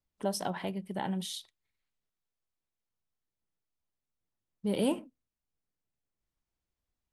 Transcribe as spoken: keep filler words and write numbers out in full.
بلس او حاجة كده، انا مش. بايه؟